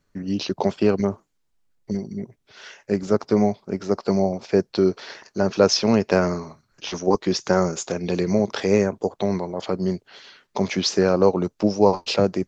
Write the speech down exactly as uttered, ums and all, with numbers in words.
Oui, je confirme. Mm, mm. Exactement, exactement. En fait, euh, l'inflation est un, je vois que c'est un, c'est un élément très important dans la famine. Comme tu sais, alors le pouvoir d'achat des